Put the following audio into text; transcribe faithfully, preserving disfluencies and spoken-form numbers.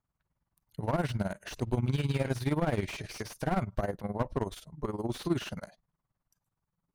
Важно, чтобы мнение развивающихся стран по этому вопросу было услышано.